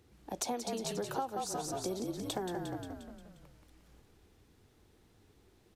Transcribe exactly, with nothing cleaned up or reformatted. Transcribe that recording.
Attempting to recover some didn't turn.